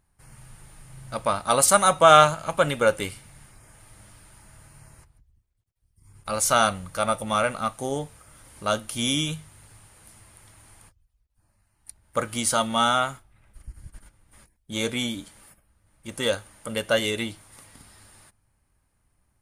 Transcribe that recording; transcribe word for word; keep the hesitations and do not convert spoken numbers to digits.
Apa? Alasan apa? Apa nih berarti? Alasan karena kemarin aku lagi pergi sama Yeri, gitu ya, pendeta Yeri.